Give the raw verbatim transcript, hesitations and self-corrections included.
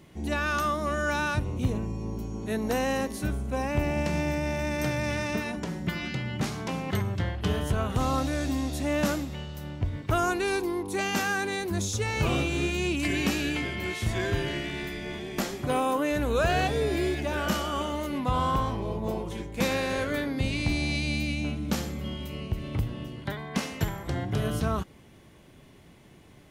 Down right here, and that's a fact. It's a hundred and ten, hundred and ten in the shade, going way down. Mama, won't you carry me? It's a